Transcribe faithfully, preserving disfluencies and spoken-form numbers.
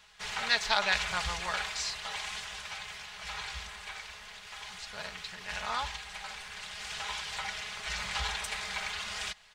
And that's how that cover works. Let's go ahead and turn that off.